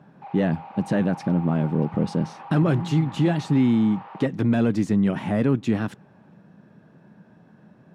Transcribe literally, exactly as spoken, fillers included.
Yeah, I'd say that's kind of my overall process. Um, do you, do you actually get the melodies in your head, or do you have